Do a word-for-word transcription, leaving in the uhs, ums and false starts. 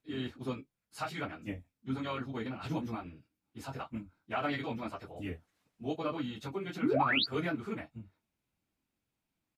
이 우선 사실이라면 예. 윤석열 후보에게는 아주 엄중한 이 사태다. 음. 야당에게도 엄중한 사태고 예. 무엇보다도 이 정권 교체를 갈망하는 거대한 그 흐름에 음.